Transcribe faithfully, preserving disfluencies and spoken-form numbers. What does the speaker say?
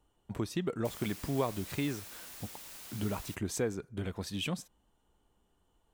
possible lorsque les pouvoirs de crise donc, de l'article seize de la Constitution